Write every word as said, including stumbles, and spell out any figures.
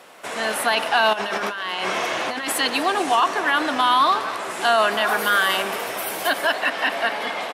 And it's like, oh, never mind. Then I said, you want to walk around the mall? Oh, never mind.